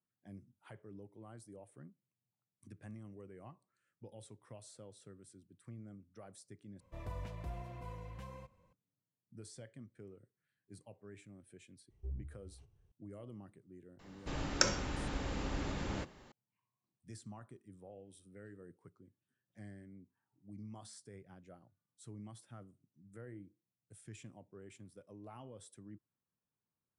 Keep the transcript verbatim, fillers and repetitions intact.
and hyper-localize the offering depending on where they are, but also cross-sell services between them, drive stickiness. The second pillar is operational efficiency, because we are the market leader. And we are this market evolves very, very quickly, and we must stay agile. So we must have very efficient operations that allow us to re